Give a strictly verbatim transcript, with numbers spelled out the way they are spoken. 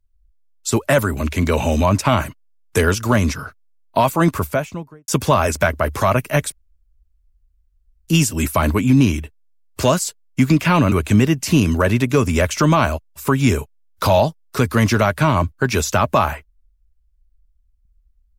so everyone can go home on time. There's Grainger, offering professional-grade supplies backed by product experts. Easily find what you need. Plus, you can count on a committed team ready to go the extra mile for you. Call, click Grainger dot com, or just stop by.